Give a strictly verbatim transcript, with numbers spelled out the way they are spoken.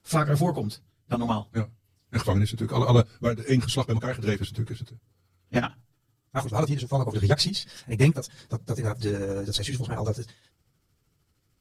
vaker voorkomt dan normaal. Ja, en gevangenis natuurlijk. Alle, alle, waar de één geslacht bij elkaar gedreven is natuurlijk. Is het, ja. Maar goed, we hadden het hier dus toevallig over de reacties. En ik denk dat, dat, dat inderdaad, de, dat zei Suus volgens mij al, dat het